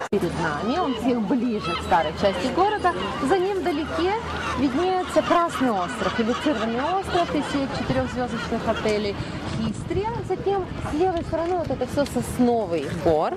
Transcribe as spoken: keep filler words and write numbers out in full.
Перед нами, он всех ближе к старой части города. За ним вдалеке виднеется Красный остров, или Черный остров, и сеть четырехзвездочных отелей Истрия. Затем с левой стороны вот это все сосновый бор.